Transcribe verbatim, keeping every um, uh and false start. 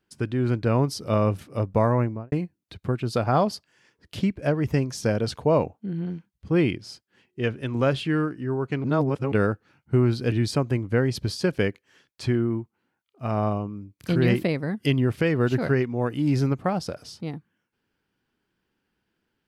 the do's and don'ts of, of borrowing money to purchase a house. Keep everything status quo, mm-hmm. please. If unless you're you're working with a lender who's do something very specific to um, create in your favor, in your favor sure. to create more ease in the process. Yeah.